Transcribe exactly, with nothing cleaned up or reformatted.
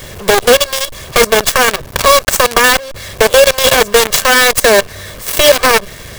The enemy has been trying to punk somebody. The enemy has been trying to feel how